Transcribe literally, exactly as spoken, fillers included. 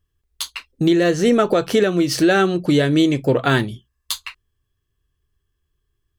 Ni lazima kwa kila Muislamu kuiamini Qur'ani.